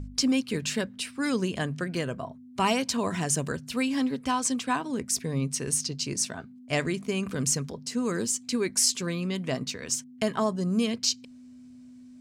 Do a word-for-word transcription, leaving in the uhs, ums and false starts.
to make your trip truly unforgettable. Viator has over three hundred thousand travel experiences to choose from. Everything from simple tours to extreme adventures, and all the niche